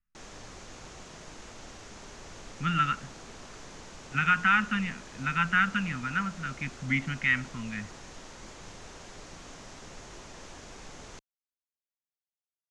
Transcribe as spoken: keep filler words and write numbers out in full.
मतलब लगा लगातार तो नहीं लगातार तो नहीं होगा ना, मतलब कि बीच में कैंप्स होंगे।